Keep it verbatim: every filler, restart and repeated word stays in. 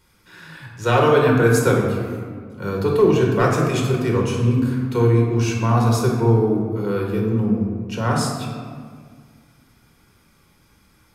Zároveň predstaviť. Toto už je dvadsiaty štvrtý ročník, ktorý už má za sebou jednu časť